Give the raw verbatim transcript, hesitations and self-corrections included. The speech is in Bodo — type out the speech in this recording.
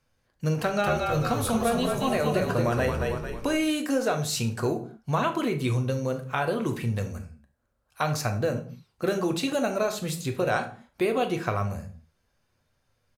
नोंथाङा ओंखाम संग्रानि खनायाव दोनखोमानाय बै गोजाम सिंकखौ माबोरै दिहुनदोंमोन आरो लुफिनदोंमोन? आं सान्दों रोंगौथि गोनां राजमिस्त्रिफोरा बेबादि खालामो।